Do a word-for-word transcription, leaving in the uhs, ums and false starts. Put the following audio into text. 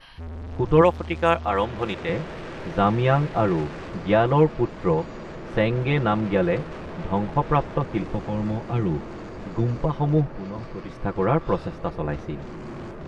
সোতৰ শতিকাৰ আৰম্ভণিতে জাময়াং আৰু গ্যালৰ পুত্ৰ চেংগে নামগ্যালে ধ্বংসপ্ৰাপ্ত শিল্পকৰ্ম আৰু গোম্পাসমূহ পুনঃ প্ৰতিষ্ঠা কৰাৰ প্ৰচেষ্টা চলাইছিল।